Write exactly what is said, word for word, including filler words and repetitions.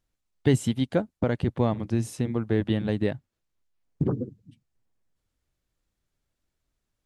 específica para que podamos desenvolver bien la idea.